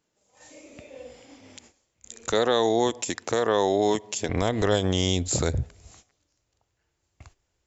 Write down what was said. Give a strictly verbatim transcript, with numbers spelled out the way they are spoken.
караоке караоке на границе